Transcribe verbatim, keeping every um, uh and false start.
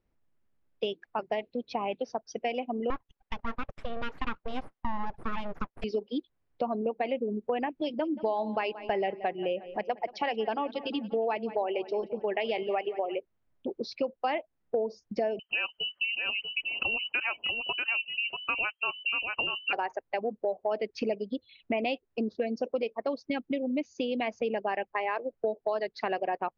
देख, अगर तू चाहे तो सबसे पहले हम लोग चीजों की, तो हम लोग पहले रूम को है ना तो एकदम वार्म वाइट कलर कर ले, मतलब अच्छा लगेगा ना। और जो तेरी वो वाली वॉल है, जो तू बोल रहा है येलो वाली वॉल है, तो उसके ऊपर पोस्ट लगा सकता है, वो बहुत अच्छी लगेगी। मैंने एक इन्फ्लुएंसर को देखा था, उसने अपने रूम में सेम ऐसे ही लगा रखा है यार, वो बहुत अच्छा लग रहा था।